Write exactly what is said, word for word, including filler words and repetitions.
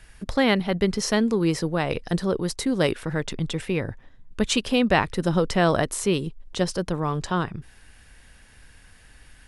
The plan had been to send Louise away until it was too late for her to interfere, but she came back to the hotel at sea just at the wrong time.